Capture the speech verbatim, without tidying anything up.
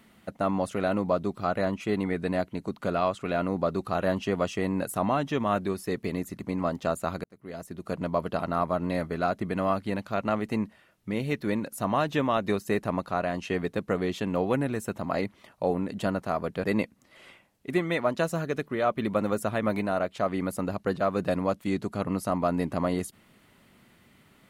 ඇතනම් ඔස්ට්‍රේලියානු බදු කාර්යාංශයේ නිවේදනයක් නිකුත් කළා. ඔස්ට්‍රේලියානු බදු කාර්යාංශයේ වශයෙන් සමාජ මාධ්‍ය ඔස්සේ පෙනී සිටිමින් වංචා සහගත ක්‍රියා සිදු කරන බවට අනාවරණය වෙලා තිබෙනවා කියන කාරණාව. ඉතින් මේ හේතුවෙන් සමාජ මාධ්‍ය ඔස්සේ තම කාර්යාංශයේ වෙත ප්‍රවේශ නොවන ලෙස තමයි ඔවුන් ජනතාවට දෙන්නේ. ඉතින් මේ වංචා සහගත ක්‍රියා පිළිබඳව සහාය මගින් ආරක්ෂා වීම සඳහා ප්‍රජාව දැනුවත් විය යුතු කරුණු සම්බන්ධයෙන් තමයි